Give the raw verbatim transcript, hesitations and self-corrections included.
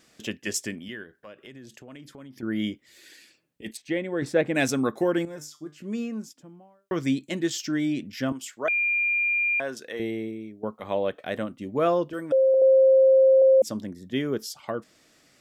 such a distant year, but it is twenty twenty-three. It's January second as I'm recording this, which means tomorrow the industry jumps right. As a workaholic, I don't do well during the something to do. It's hard